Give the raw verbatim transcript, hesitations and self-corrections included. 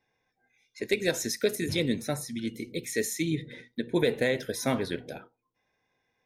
Cet exercice quotidien d'une sensibilité excessive ne pouvait être sans résultat.